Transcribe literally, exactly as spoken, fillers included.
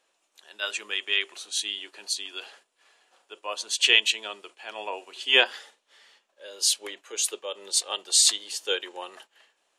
And as you may be able to see, you can see the, the buttons changing on the panel over here as we push the buttons on the C thirty-one